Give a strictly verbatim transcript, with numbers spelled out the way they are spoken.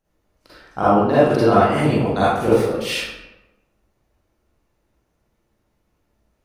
I will never deny anyone that privilege.